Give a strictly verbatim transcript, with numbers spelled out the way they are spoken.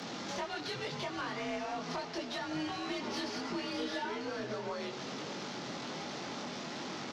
Stavo già per chiamare, ho fatto già un mezzo squillo.